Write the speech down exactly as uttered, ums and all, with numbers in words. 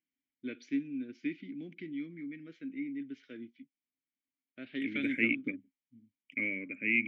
لابسين صيفي، ممكن يوم يومين مثلًا إيه نلبس خريفي. هل حقيقي ده فعلًا حقيقي الكلام ده؟ فعلًا. إمم. آه، ده حقيقي